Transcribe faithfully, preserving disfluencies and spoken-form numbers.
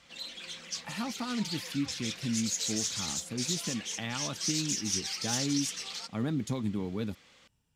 How far into the future can you forecast? So is this an hour thing? Is it days? I remember talking to a weather